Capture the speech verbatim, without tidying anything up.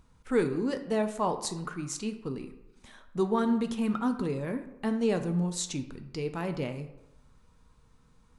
True, their faults increased equally. The one became uglier, and the other more stupid day by day.